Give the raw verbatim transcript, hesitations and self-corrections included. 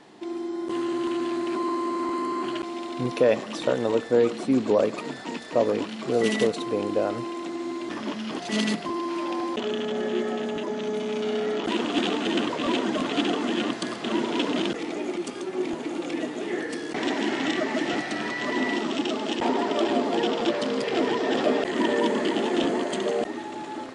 Okay, it's starting to look very cube-like. Probably really close to being done.